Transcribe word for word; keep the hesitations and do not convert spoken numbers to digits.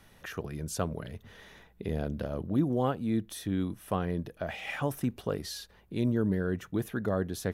actually in some way. And uh, we want you to find a healthy place in your marriage with regard to sexuality.